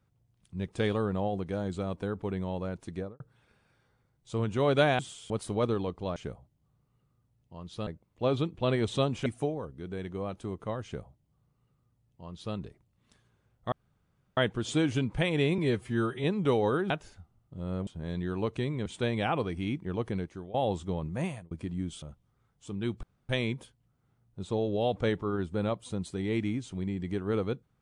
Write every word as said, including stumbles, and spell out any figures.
Nick Taylor and all the guys out there putting all that together. So enjoy that. What's the weather look like? Show on Sunday. Pleasant, plenty of sunshine. Four. Good day to go out to a car show on Sunday. All right, all right precision painting. If you're indoors uh, and you're looking, if staying out of the heat, you're looking at your walls going, man, we could use uh, some new paint. This old wallpaper has been up since the eighties. We need to get rid of it.